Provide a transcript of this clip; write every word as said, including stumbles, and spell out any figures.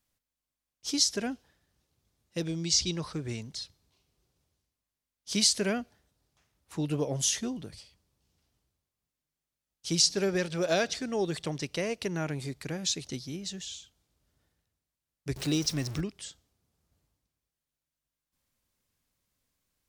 Gisteren hebben we misschien nog geweend. Gisteren voelden we ons schuldig. Gisteren werden we uitgenodigd om te kijken naar een gekruisigde Jezus, bekleed met bloed.